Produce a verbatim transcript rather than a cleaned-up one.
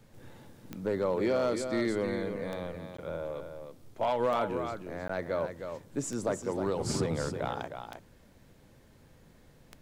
They go, yeah, Steven and uh, Paul Rogers. And I go, this is like the real singer guy.